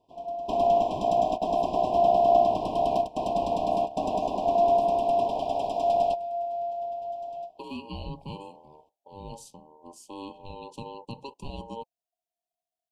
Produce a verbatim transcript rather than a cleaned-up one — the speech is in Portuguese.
Nossa, você realmente não tá pecando.